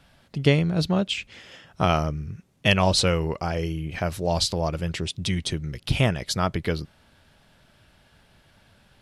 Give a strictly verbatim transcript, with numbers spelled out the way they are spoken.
the game as much. Um, and also I have lost a lot of interest due to mechanics, not because